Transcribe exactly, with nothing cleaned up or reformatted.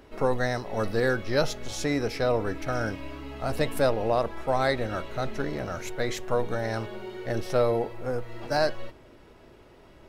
program are there just to see the shuttle return, I think felt a lot of pride in our country and our space program. And so uh, that